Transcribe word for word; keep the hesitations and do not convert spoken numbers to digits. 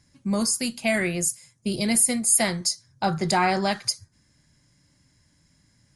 mostly carries the innocent scent of the dialect